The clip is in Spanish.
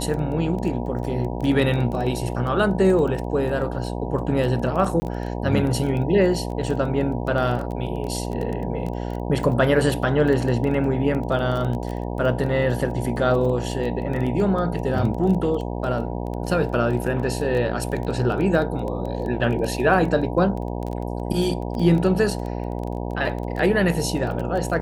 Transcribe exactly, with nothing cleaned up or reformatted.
ser muy útil porque viven en un país hispanohablante o les puede dar otras oportunidades de trabajo. También enseño inglés, eso también para mis, eh, mi, mis compañeros españoles les viene muy bien para, para tener certificados eh, en el idioma que te dan puntos para, ¿sabes? Para diferentes eh, aspectos en la vida, como en la universidad y tal y cual. Y, y entonces hay una necesidad, ¿verdad? Está